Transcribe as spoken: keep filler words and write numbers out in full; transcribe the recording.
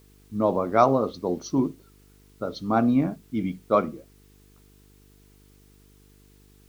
Nova Gal·les del Sud, Tasmània i Victòria.